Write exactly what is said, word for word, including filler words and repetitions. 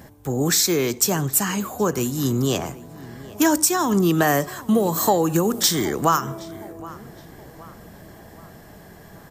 不是降灾祸的意念，要叫你们末后有指望。